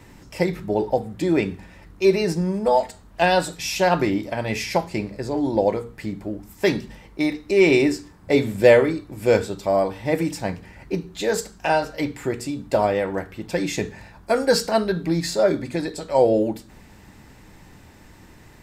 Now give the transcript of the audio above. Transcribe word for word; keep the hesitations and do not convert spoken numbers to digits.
capable of doing. It is not as shabby and as shocking as a lot of people think. It is a very versatile heavy tank. It just has a pretty dire reputation. Understandably so, because it's an old